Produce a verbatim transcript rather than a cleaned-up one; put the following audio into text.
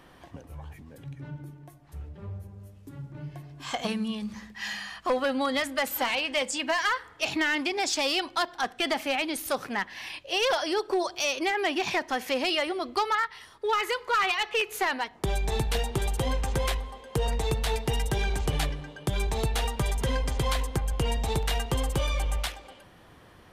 الرحمن الرحيم مالك يوم امين. هو بالمناسبة السعيدة دي بقى احنا عندنا شايم قطقط كده في عين السخنة، ايه رأيكم نعمل يحيى ترفيهية يوم الجمعة واعزمكم على أكلة سمك؟